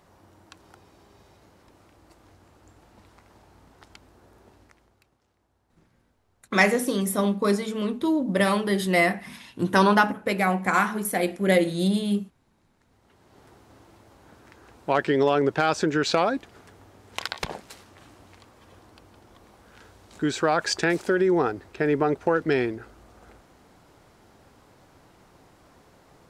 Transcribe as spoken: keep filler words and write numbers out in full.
Mas assim, são coisas muito brandas, né? Então não dá pra pegar um carro e sair por aí. Walking along the passenger side. Goose Rocks, Tank thirty-one, Kennebunkport, Maine.